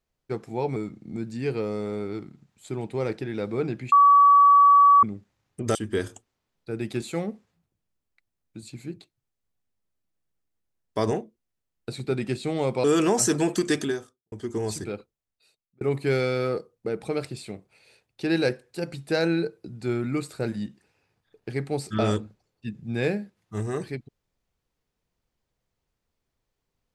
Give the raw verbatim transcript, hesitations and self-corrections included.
Tu vas pouvoir me, me dire, euh, selon toi, laquelle est la bonne, et puis nous. Bah, super. T'as des questions spécifiques? Pardon? Est-ce que tu as des questions euh, par Euh, non, c'est bon, tout est clair. On peut commencer. Super. Donc, euh, bah, première question. Quelle est la capitale de l'Australie? Réponse A, Euh, Sydney. uhum. Réponse